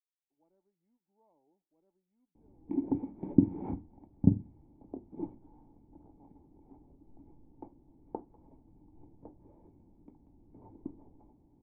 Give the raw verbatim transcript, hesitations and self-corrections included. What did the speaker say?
whatever you grow, whatever you build.